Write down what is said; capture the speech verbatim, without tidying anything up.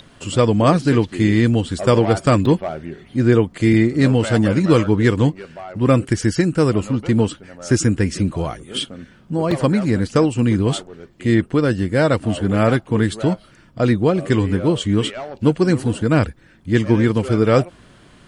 usado más de lo que hemos estado gastando y de lo que hemos añadido al gobierno durante sesenta de los últimos sesenta y cinco años. No hay familia en Estados Unidos que pueda llegar a funcionar con esto, al igual que los negocios no pueden funcionar y el gobierno federal